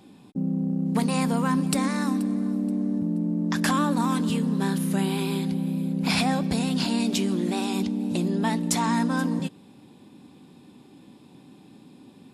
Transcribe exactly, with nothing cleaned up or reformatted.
Whenever I'm down, I call on you, my friend. A helping hand you lend in my time of need.